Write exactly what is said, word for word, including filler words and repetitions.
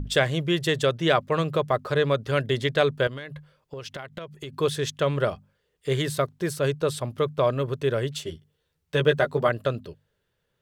ଚାହିଁବି ଯେ ଯଦି ଆପଣଙ୍କ ପାଖରେ ମଧ୍ୟ ଡିଜିଟାଲ୍ ପେମେଣ୍ଟ ଓ ଷ୍ଟାର୍ଟଅପ୍ ଇକୋସିଷ୍ଟମ୍‌ର ଏହି ଶକ୍ତି ସହିତ ସଂପୃକ୍ତ ଅନୁଭୂତି ରହିଛି, ତେବେ ତାକୁ ବାଣ୍ଟନ୍ତୁ ।